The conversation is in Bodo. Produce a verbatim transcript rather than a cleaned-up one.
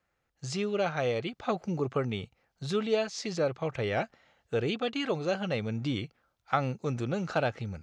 जिउराहायारि फावखुंगुरफोरनि जुलियास सिजार फावथाया ओरैबादि रंजाहोनायमोन दि आं उन्दुनो ओंखाराखैमोन।